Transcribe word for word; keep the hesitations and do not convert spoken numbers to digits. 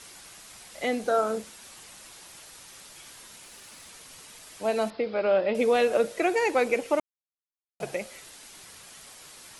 Entonces, bueno, sí, pero es igual, creo que de cualquier forma.